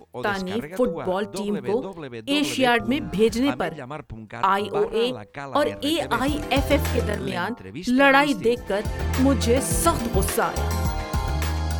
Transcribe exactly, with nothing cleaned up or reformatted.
Pakistani football team को Asiad में भेजने पर आई ओ ए और ए आई एफ एफ के दरमियान लड़ाई देखकर मुझे सख्त गुस्सा आया।